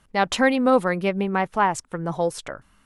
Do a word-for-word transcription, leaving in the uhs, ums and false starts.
Now turn him over and give me my flask from the holster.